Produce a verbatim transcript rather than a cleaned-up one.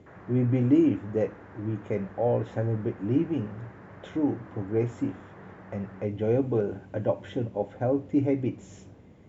We believe that we can all celebrate living through progressive and enjoyable adoption of healthy habits